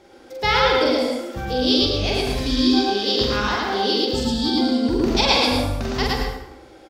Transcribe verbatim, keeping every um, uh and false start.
Asparagus. A S P A R A G U S.